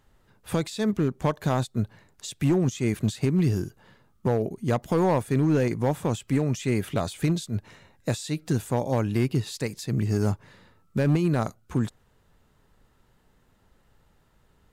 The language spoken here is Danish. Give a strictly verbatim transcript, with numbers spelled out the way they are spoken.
For eksempel podcasten Spionchefens Hemmelighed, hvor jeg prøver at finde ud af, hvorfor spionchef Lars Findsen er sigtet for at lække statshemmeligheder. Hvad mener politiet?